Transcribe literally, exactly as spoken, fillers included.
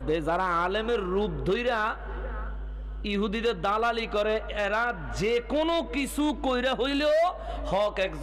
যারা আলেমের রূপ ধইরা ইহুদিদের দালালি করে, এরা যে কোনো কিছু কইরা হইলেও হক এক